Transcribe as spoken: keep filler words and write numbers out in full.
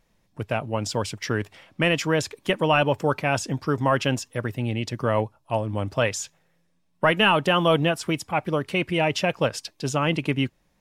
With that one source of truth, manage risk, get reliable forecasts, improve margins, everything you need to grow, all in one place. Right now, download NetSuite's popular K P I checklist, designed to give you